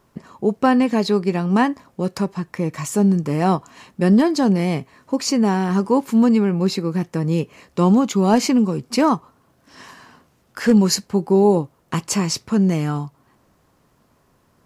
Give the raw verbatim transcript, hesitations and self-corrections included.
오빠네 가족이랑만 워터파크에 갔었는데요. 몇 년 전에 혹시나 하고 부모님을 모시고 갔더니 너무 좋아하시는 거 있죠? 그 모습 보고 아차 싶었네요.